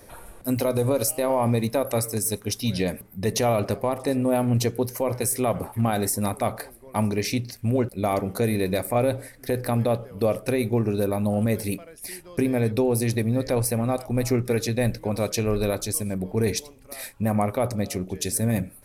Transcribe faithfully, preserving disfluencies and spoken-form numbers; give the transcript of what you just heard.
Într-adevăr, Steaua a meritat astăzi să câștige. De cealaltă parte, noi am început foarte slab, mai ales în atac. Am greșit mult la aruncările de afară, cred că am dat doar trei goluri de la nouă metri. Primele douăzeci de minute au semănat cu meciul precedent contra celor de la C S M București. Ne-a marcat meciul cu C S M.